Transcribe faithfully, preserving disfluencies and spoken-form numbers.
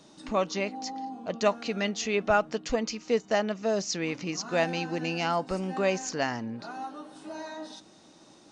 project, a documentary about the twenty-fifth anniversary of his Grammy-winning album Graceland.